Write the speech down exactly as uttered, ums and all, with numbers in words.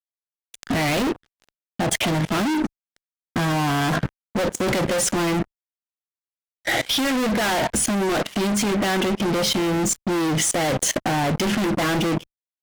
Alright, that's kind of fun. Uh, let's look at this one. Here we've got somewhat fancier boundary conditions. We've set uh, different boundary